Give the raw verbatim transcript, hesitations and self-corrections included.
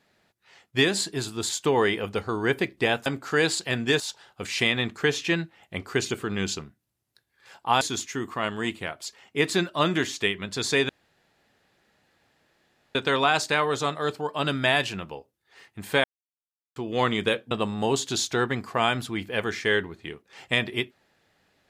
This is the story of the horrific death of Chris and this of Shannon Christian and Christopher Newsom. This is True Crime Recaps. It's an understatement to say that that their last hours on Earth were unimaginable. In fact, to warn you that one of the most disturbing crimes we've ever shared with you, and it